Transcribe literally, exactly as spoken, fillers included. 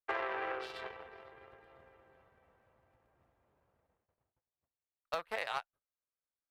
Okay, I,